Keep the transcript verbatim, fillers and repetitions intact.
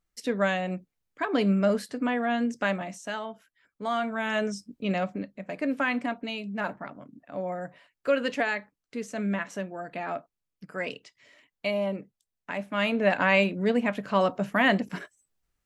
to run probably most of my runs by myself. Long runs, you know, if, if I couldn't find company, not a problem. Or go to the track, do some massive workout, great. And I find that I really have to call up a friend